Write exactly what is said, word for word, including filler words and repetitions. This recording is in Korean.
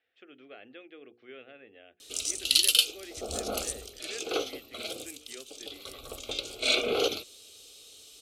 주로 누가 안정적으로 구현하느냐. 이게 또 미래 먼 거리기 때문에 그래서 이게 지금 모든 기업들이